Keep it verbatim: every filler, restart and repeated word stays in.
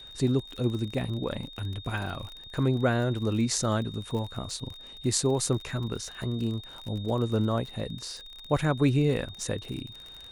As he looked over the gangway and bow, coming round on the lee side of the forecastle, he saw some canvas hanging on one of the knight heads. "What have we here?" said he.